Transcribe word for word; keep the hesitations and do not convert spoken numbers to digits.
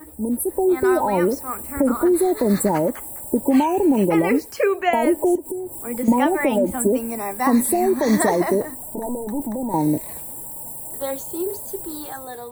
Municipality Ayukt Khurtuja Panchayat, Kumar Mangalam, and there's two beds. We're discovering something in our bathroom. There seems to be a little